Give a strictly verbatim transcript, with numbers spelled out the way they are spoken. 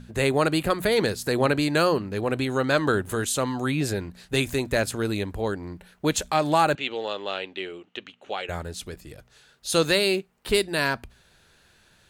They want to become famous. They want to be known. They want to be remembered for some reason. They think that's really important, which a lot of people online do, to be quite honest with you. So they kidnap